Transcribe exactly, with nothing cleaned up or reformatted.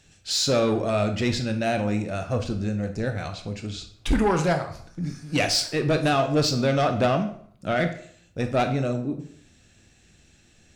So uh, Jason and Natalie uh, hosted the dinner at their house, which was... Two doors down. Yes. It, but now, listen, they're not dumb, all right? They thought, you know...